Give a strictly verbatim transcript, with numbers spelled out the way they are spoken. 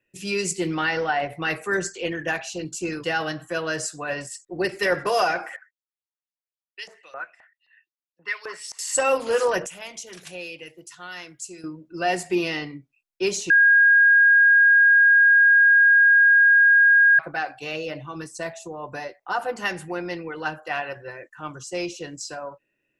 Fused in my life. My first introduction to Del and Phyllis was with their book, this book. There was so little attention paid at the time to lesbian issues. About gay and homosexual, but oftentimes women were left out of the conversation. So